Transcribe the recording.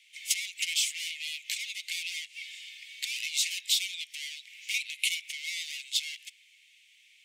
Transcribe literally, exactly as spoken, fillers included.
He's had some of the ball, beating Cooper all ends up.